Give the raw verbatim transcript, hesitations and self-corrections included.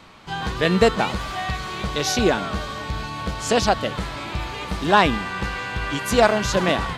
Vendetta, Esian, Zesatek, Lain, Itziarren semea.